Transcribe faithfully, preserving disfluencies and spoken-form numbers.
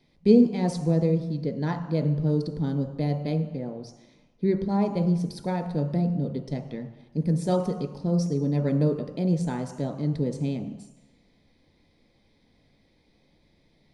Being asked whether he did not get imposed upon with bad bank bills, he replied that he subscribed to a banknote detector and consulted it closely whenever a note of any size fell into his hands.